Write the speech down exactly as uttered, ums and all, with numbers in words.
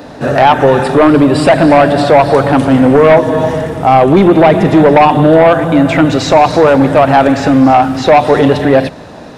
Apple, it's grown to be the second largest software company in the world. Uh, we would like to do a lot more in terms of software, and we thought having some uh, software industry experts